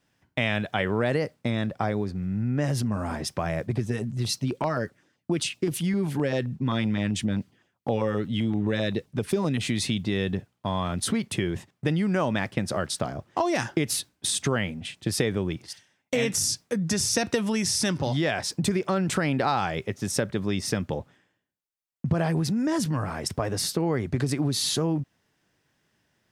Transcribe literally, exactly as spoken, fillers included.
And I read it and I was mesmerized by it because just the art, which if you've read Mind Management or you read the fill-in issues he did on Sweet Tooth, then you know Matt Kint's art style. Oh, yeah. It's strange, to say the least. And it's deceptively simple. Yes. To the untrained eye, it's deceptively simple. But I was mesmerized by the story because it was so